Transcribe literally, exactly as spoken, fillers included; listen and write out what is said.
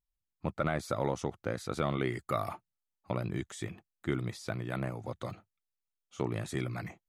Mutta näissä olosuhteissa se on liikaa. Olen yksin, kylmissäni ja neuvoton. Suljen silmäni.